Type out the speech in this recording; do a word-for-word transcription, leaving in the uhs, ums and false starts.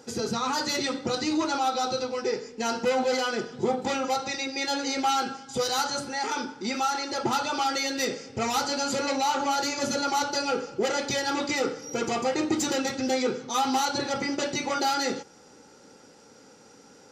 സാഹചര്യം പ്രതികൂലമാകാത്തത് കൊണ്ട് ഞാൻ പോവുകയാണ്. ഹുബ്ബുൽ വത്നി മിനൽ ഈമാൻ, സ്വരാജ സ്നേഹം ഈമാനിന്റെ ഭാഗമാണ് എന്ന് പ്രവാചകൻ സല്ലല്ലാഹു അലൈഹി വസല്ലം തങ്ങൾ ഉറക്കെ നമുക്ക് പഠിപ്പിച്ചു തന്നിട്ടുണ്ടെങ്കിൽ ആ മാതൃക പിൻപറ്റിക്കൊണ്ടാണ്